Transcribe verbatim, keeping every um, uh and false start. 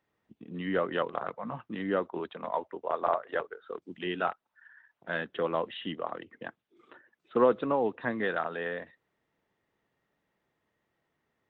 New York ရောက်လာပေါ့နော် New York ကိုကျွန်တော်အောက်တိုဘာလရောက်တယ်ဆိုတော့လေးလအဲကျော်လောက်ရှိပါပြီခင်ဗျဆိုတော့ကျွန်တော်ကိုခန့်ခဲ့တာလဲ